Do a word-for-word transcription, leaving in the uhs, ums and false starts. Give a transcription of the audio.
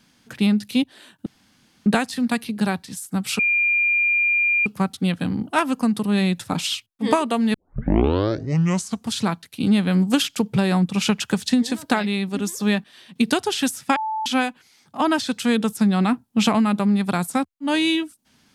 klientki, dać im taki gratis, na przykład, nie wiem, a wykonturuję jej twarz, hmm. bo do mnie uniosę pośladki, nie wiem, wyszczuplę ją troszeczkę, wcięcie w talię jej wyrysuję. I to też jest fakt, że ona się czuje doceniona, że ona do mnie wraca. No i